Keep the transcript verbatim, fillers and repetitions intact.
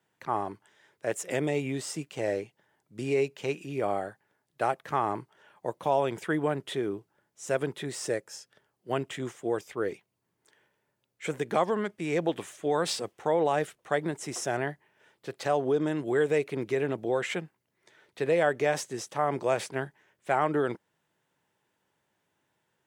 com. That's M A U C K B A K E R dot com, or calling three one two, seven two six, one two four three. Should the government be able to force a pro-life pregnancy center to tell women where they can get an abortion? Today our guest is Tom Glessner, founder and